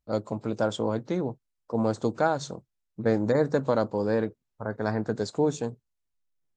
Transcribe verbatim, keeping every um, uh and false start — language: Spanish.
a completar su objetivo, como es tu caso, venderte para poder, para que la gente te escuche.